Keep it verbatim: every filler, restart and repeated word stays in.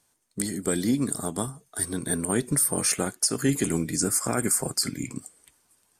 Wir überlegen aber, einen erneuten Vorschlag zur Regelung dieser Frage vorzulegen.